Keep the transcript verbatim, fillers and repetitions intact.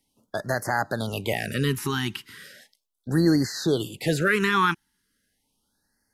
that's happening again. And it's like really shitty. Because right now I'm